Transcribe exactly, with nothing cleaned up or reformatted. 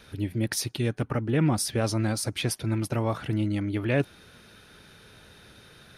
В Мексике эта проблема, связанная с общественным здравоохранением, является